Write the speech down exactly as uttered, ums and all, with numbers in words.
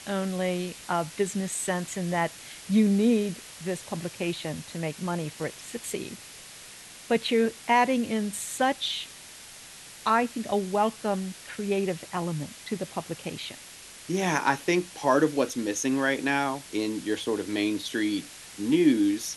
only uh, business sense in that you need this publication to make money for it to succeed. But you're adding in such, I think, a welcome creative element to the publication. Yeah, I think part of what's missing right now in your sort of Main Street news